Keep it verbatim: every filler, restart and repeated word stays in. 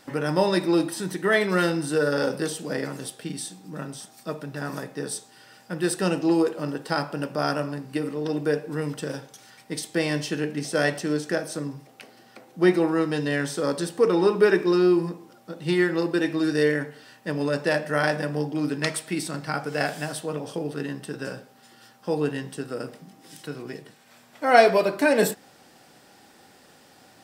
But I'm only glued, since the grain runs uh, this way on this piece, it runs up and down like this, I'm just going to glue it on the top and the bottom and give it a little bit room to expand should it decide to. It's got some wiggle room in there, so I'll just put a little bit of glue here, a little bit of glue there, and we'll let that dry. Then we'll glue the next piece on top of that, and that's what'll hold it into the hold it into the to the lid. All right, well, the kind of